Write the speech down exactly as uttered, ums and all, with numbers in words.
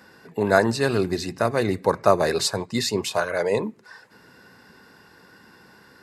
Un àngel el visitava i li portava el Santíssim Sagrament